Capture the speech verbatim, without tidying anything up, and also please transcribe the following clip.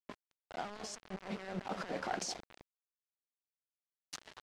uh, we'll say more here about credit cards.